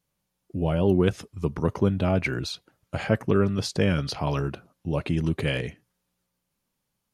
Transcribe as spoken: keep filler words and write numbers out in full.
While with the Brooklyn Dodgers, a heckler in the stands hollered, "Lucky Luque".